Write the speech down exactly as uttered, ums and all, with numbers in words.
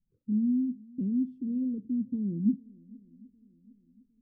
clean, feng shui looking home.